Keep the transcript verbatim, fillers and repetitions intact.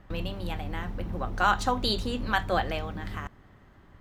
ไม่ได้มีอะไรน่าเป็นห่วงก็โชคดีที่มาตรวจเร็วนะคะ